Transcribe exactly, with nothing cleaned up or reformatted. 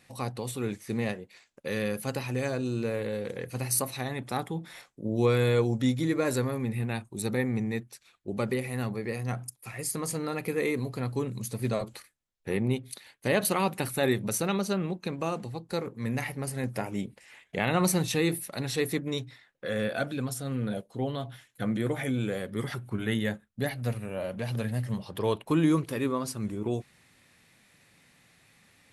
مواقع التواصل الاجتماعي، آه، فتح عليها ال- فتح الصفحة يعني بتاعته، و- وبيجي لي بقى زباين من هنا وزباين من النت، وببيع هنا وببيع هنا، فحس مثلا ان انا كده ايه ممكن اكون مستفيد اكتر. فاهمني؟ فهي بصراحة بتختلف، بس انا مثلا ممكن بقى بفكر من ناحية مثلا التعليم. يعني انا مثلا شايف انا شايف ابني آه، قبل مثلا كورونا كان بيروح ال... بيروح الكلية، بيحضر بيحضر هناك المحاضرات كل يوم تقريبا مثلا بيروح.